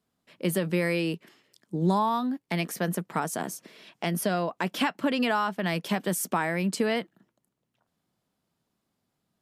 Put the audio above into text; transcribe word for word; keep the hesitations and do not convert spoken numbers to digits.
is a very long and expensive process. And so I kept putting it off and I kept aspiring to it.